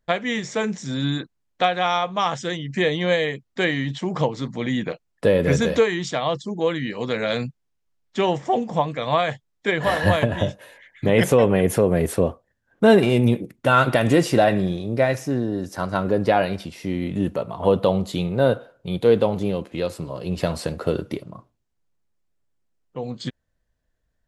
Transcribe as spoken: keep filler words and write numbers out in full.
台币升值，大家骂声一片，因为对于出口是不利的。可是对对对，对于想要出国旅游的人，就疯狂赶快兑换外币。没错没错没错。那你你感感觉起来，你应该是常常跟家人一起去日本嘛，或者东京。那你对东京有比较什么印象深刻的点吗？东京。